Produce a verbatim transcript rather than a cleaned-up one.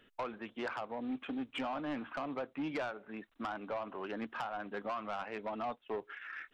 آلودگی هوا میتونه جان انسان و دیگر زیستمندان رو، یعنی پرندگان و حیوانات رو